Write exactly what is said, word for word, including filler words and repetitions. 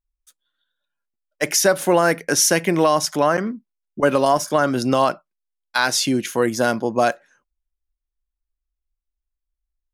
except for like a second last climb, where the last climb is not as huge, for example, but